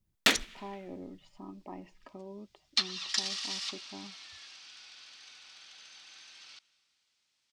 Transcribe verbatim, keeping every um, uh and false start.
Tyler, sung by Scouts in South Africa.